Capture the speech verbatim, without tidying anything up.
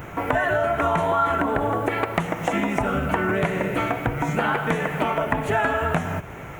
Let her go on home. She's underage. She's not fit for the picture.